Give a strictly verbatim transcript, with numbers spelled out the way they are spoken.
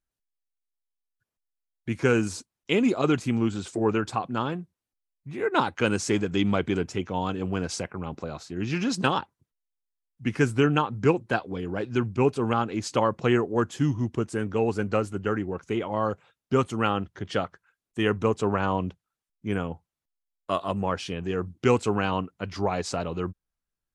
Because any other team loses four of their top nine, you're not going to say that they might be able to take on and win a second round playoff series. You're just not. Because they're not built that way, right? They're built around a star player or two who puts in goals and does the dirty work. They are built around Tkachuk. They are built around, you know, a, a Marchand. They are built around a Draisaitl. They're